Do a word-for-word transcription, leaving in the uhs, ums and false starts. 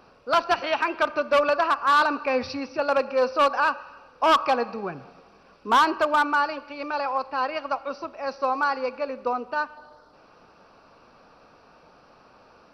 la saxiixan karto dawladaha caalamka heshiisyo laba geesood ah oo kala duwan maanta waa maalin qiimo leh oo taariikhda cusub ee Soomaaliya gali doonta